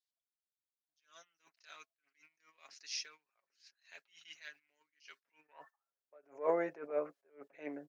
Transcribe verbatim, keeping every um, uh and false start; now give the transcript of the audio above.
John looked out the window of the show house, happy he had mortgage approval, but worried about the repayment.